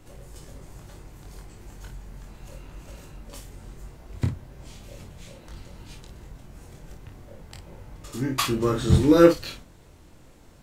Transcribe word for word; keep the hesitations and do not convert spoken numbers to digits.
Two boxes left.